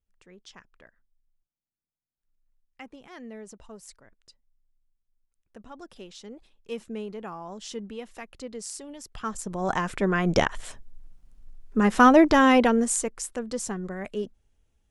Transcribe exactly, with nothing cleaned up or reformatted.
introductory chapter. At the end, there is a postscript. The publication, if made at all, should be effected as soon as possible after my death. My father died on the sixth of December, eighteen